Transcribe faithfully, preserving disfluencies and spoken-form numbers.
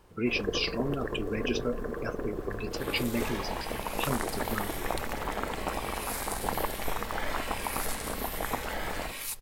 Vibrations strong enough to register an earthquake from detection mechanisms hundreds of miles away.